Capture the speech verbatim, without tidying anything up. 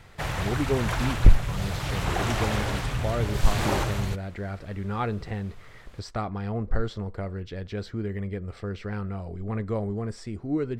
And we'll be going deep on this trigger. We'll be going as far as we possibly can into that draft. I do not intend to stop my own personal coverage at just who they're going to get in the first round. No, we want to go and we want to see who are the